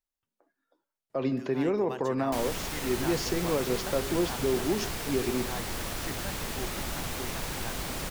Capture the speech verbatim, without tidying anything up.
A l'interior del pronaos hi havia sengles estàtues d'August i Agripa.